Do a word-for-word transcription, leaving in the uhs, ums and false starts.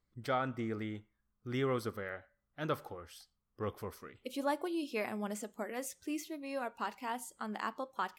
John Deely, Lee Roosevelt, and of course, Brooke for free. If you like what you hear and want to support us, please review our podcast on the Apple Podcast